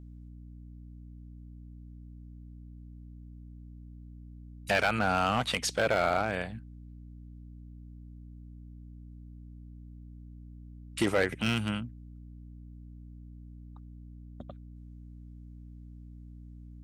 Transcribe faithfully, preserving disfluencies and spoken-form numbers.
Era não, tinha que esperar, é. Que vai. Uhum.